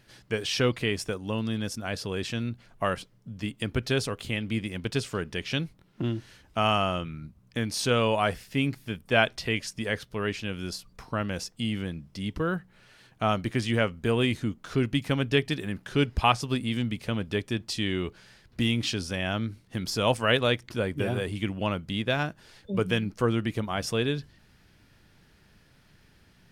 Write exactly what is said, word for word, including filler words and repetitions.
that showcase that loneliness and isolation are the impetus or can be the impetus for addiction. Mm. Um, and so I think that that takes the exploration of this premise even deeper, um, because you have Billy who could become addicted and could possibly even become addicted to being Shazam himself, right? Like, like yeah. that, that he could want to be that, but then further become isolated.